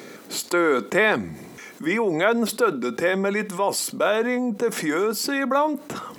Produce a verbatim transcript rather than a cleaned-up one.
Støte. Vi ungen stødde til med litt vassbæring til fjøset iblant.